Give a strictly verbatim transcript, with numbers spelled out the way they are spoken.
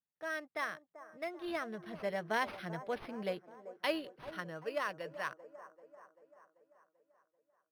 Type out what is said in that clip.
ꯀꯥꯟꯇꯥ, ꯅꯪꯒꯤ ꯌꯥꯝꯅ ꯐꯖꯔꯕ ꯁꯥꯟꯅꯄꯣꯠꯁꯤꯡ ꯂꯩ꯫ ꯑꯩ ꯁꯥꯟꯅꯕ ꯌꯥꯒꯗ꯭ꯔꯥ?